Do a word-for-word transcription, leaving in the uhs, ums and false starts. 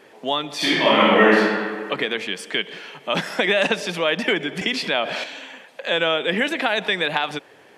One, two. Oh, no, where's... Okay, there she is. Good. Uh, like that, that's just what I do at the beach now. And uh, here's the kind of thing that happens.